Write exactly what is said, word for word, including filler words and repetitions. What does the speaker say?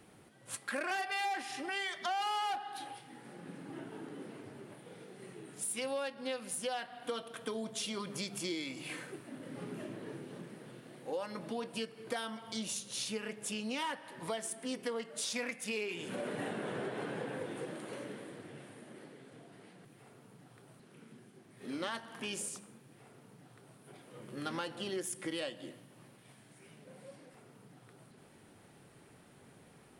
в кромешный ад. Сегодня взят тот, кто учил детей. Он будет там из чертенят воспитывать чертей. Надпись на могиле Скряги.